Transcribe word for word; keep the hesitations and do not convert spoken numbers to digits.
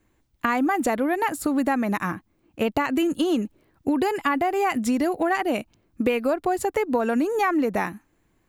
ᱟᱭᱢᱟ ᱡᱟᱹᱨᱩᱲᱟᱱᱟᱜ ᱥᱩᱵᱤᱫᱷᱟ ᱢᱮᱱᱟᱜᱼᱟ ᱾ ᱮᱴᱟᱜ ᱫᱤᱱ ᱤᱧ ᱩᱰᱟᱹᱱ ᱟᱰᱟ ᱨᱮᱭᱟᱜ ᱡᱤᱨᱟᱹᱣ ᱚᱲᱟᱜ ᱨᱮ ᱵᱮᱜᱚᱨ ᱯᱚᱭᱥᱟᱛᱮ ᱵᱚᱞᱚᱱᱤᱧ ᱧᱟᱢ ᱞᱮᱫᱟ ᱾